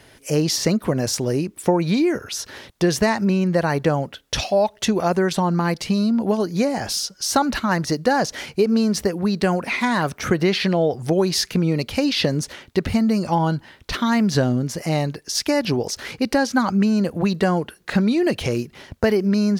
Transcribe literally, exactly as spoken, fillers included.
asynchronously for years. Does that mean that I don't talk to others on my team? Well, yes, sometimes it does. It means that we don't have traditional voice communications depending on time zones and schedules. It does not mean we don't communicate, but it means